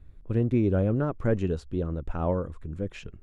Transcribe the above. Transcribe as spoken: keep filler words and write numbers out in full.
But indeed I am not prejudiced beyond the power of conviction.